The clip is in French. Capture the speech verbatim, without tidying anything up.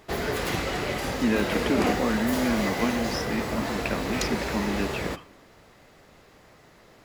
Il a toutefois lui-même renoncé à incarner cette candidature.